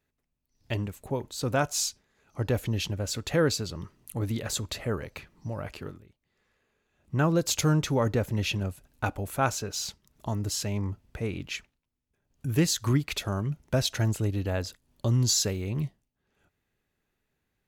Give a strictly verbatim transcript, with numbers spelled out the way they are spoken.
End of quote. So that's our definition of esotericism, or the esoteric, more accurately. Now let's turn to our definition of apophasis on the same page. This Greek term, best translated as unsaying,